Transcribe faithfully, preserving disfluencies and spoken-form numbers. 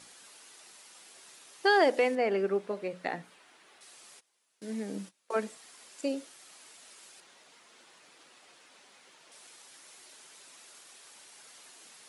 Todo depende del grupo que estás. Ujú, Por, sí,